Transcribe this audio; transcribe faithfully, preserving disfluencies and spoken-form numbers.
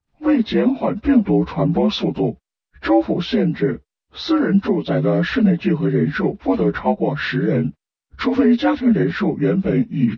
为减缓病毒传播速度，州府限制私人住宅的室内聚会人数不得超过十人，除非家庭人数原本以